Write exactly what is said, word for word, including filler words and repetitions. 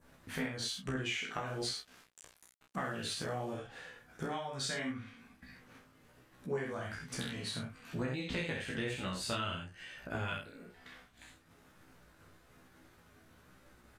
famous British Isles artists. They're all the, they're all on the same wavelength to me. So when you take a traditional song, uh,